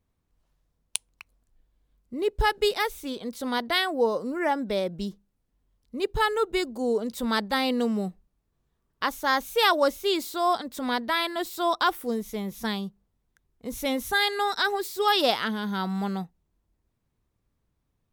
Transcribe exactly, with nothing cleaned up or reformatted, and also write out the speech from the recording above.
Nnipa bi asi ntomadan wɔ nwiram baabi. Nnipa no bi gu ntomadan no mu. Asase a wɔsii so ntomadan no so afu nsensan. Nsensan no ahosuo yɛ ahahan mono.